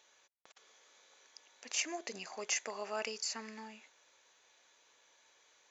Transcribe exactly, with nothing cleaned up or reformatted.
почему ты не хочешь поговорить со мной